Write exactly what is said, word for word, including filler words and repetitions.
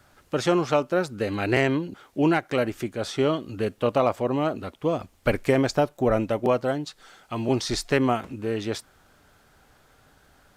Per això nosaltres demanem una clarificació de tota la forma d'actuar, perquè hem estat quaranta-quatre anys amb un sistema de gestió